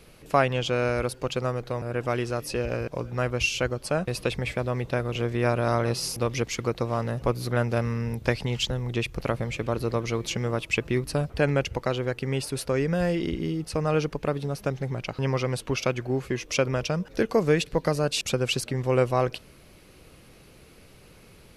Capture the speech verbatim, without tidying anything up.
Fajnie, że rozpoczynamy tą rywalizację od najwyższego C. Jesteśmy świadomi tego, że Villarreal jest dobrze przygotowany pod względem technicznym, gdzieś potrafią się bardzo dobrze utrzymywać przy piłce. Ten mecz pokaże, w jakim miejscu stoimy i, i co należy poprawić w następnych meczach. Nie możemy spuszczać głów już przed meczem, tylko wyjść, pokazać przede wszystkim wolę walki.